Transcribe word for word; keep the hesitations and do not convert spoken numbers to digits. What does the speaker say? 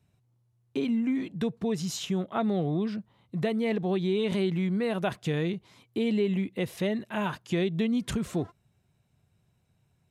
Élu d'opposition à Montrouge, Daniel Breuiller, réélu maire d'Arcueil, et l'élu F N à Arcueil, Denis Truffaut.